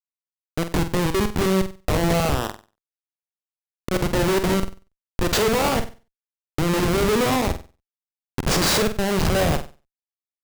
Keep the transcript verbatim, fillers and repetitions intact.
But you what? You really know. It's as simple as that.